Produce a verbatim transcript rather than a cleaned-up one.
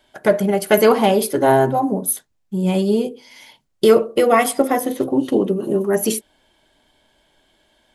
Pra terminar de fazer o resto da- do almoço. E aí, eu, eu acho que eu faço isso com tudo. Eu assisto